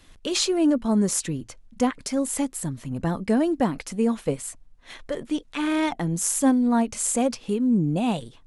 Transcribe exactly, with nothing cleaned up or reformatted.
Issuing upon the street, Dactyl said something about going back to the office, but the air and sunlight said him nay.